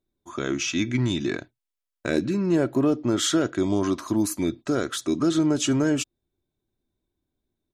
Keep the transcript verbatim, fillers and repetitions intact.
Ухающие гнили. Один неаккуратный шаг и может хрустнуть так, что даже начинающий